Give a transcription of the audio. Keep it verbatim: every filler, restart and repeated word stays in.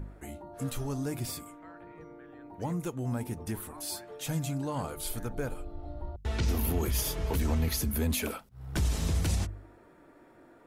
into a legacy, one that will make a difference, changing lives for the better. The voice of your next adventure.